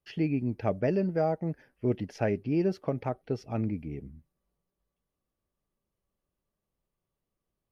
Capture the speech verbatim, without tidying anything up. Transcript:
einschlägigen Tabellenwerken wird die Zeit jedes Kontaktes angegeben.